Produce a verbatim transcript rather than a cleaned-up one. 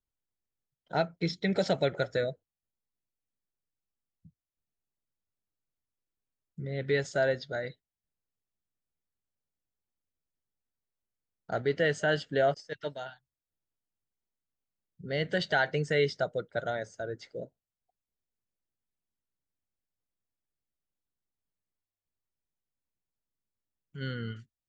आप किस टीम को सपोर्ट करते हो? मैं भी एस आर एच भाई। अभी तो एस आर एच प्लेऑफ से तो बाहर। मैं तो स्टार्टिंग से ही सपोर्ट कर रहा हूँ एस आर एच को। हम्म।